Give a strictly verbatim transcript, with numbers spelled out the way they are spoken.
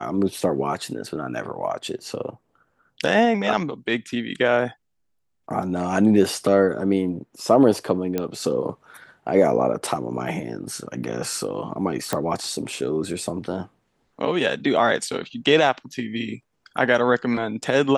I'm gonna start watching this, but I never watch it. So Dang, man, I, I'm a big T V guy. I know I need to start. I mean, summer's coming up, so I got a lot of time on my hands, I guess. So I might start watching some shows or something. Oh yeah, dude. All right, so if you get Apple T V, I gotta recommend Ted